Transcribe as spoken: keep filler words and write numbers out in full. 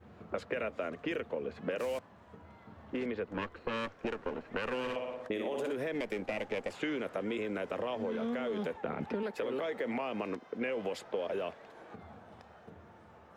Tässä kerätään kirkollisveroa. Ihmiset maksaa kirkollisveroa. Niin on se nyt hemmetin tärkeää syynätä, mihin näitä rahoja mm, käytetään. Kyllä, Siellä kyllä. on kaiken maailman neuvostoa ja